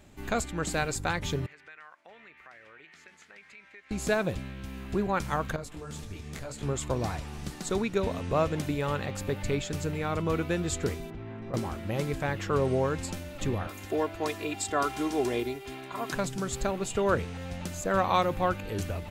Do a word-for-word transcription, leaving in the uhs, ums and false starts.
Customer satisfaction has been our only priority since nineteen fifty-seven. We want our customers to be customers for life, so we go above and beyond expectations in the automotive industry. From our manufacturer awards to our four point eight star Google rating, our customers tell the story. Serra Auto Park is the